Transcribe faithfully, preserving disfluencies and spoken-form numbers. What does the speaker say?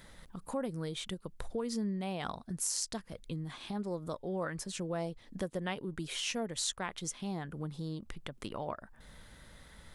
Accordingly, she took a poisoned nail and stuck it in the handle of the oar in such a way that the knight would be sure to scratch his hand when he picked up the oar.